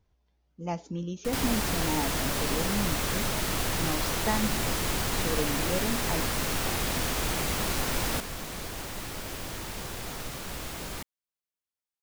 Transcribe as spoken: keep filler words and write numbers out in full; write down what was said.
Las milicias mencionadas anteriormente, no obstante, sobrevivieron al